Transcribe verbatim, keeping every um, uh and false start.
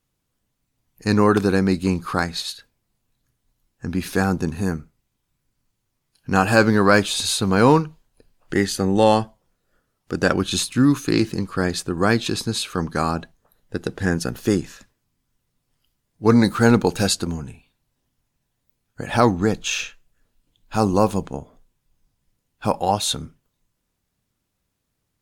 in order that I may gain Christ and be found in him, not having a righteousness of my own based on law, but that which is through faith in Christ, the righteousness from God that depends on faith. What an incredible testimony, right? How rich, how lovable, how awesome.